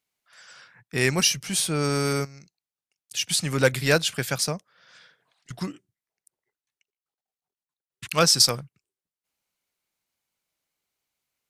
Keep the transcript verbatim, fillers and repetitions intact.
Et moi, je suis plus, euh, je suis plus au niveau de la grillade, je préfère ça. Du coup, ouais, c'est ça. Ouais.